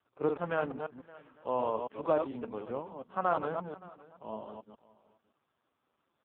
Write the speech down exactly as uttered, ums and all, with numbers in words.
그렇다면 어, 두 가지 있는 거죠. 하나는 어,